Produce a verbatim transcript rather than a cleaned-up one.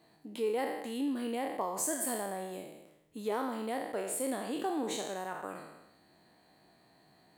गेल्या तीन महिन्यात पाऊसच झाला नाहीये. या महिन्यात पैसे नाही कमवू शकणार आपण.